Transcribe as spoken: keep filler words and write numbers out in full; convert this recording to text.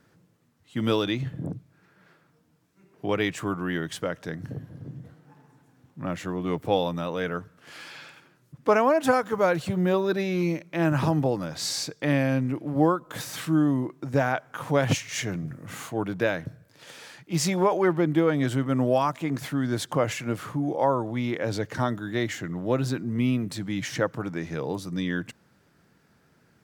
Humility. What H word were you expecting? I'm not sure. We'll do a poll on that later. But I want to talk about humility and humbleness and work through that question for today. You see, what we've been doing is we've been walking through this question of who are we as a congregation? What does it mean to be Shepherd of the Hills in the year